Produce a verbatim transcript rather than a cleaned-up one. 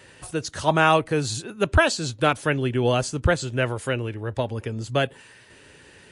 that's come out, because the press is not friendly to us. The press is never friendly to Republicans, but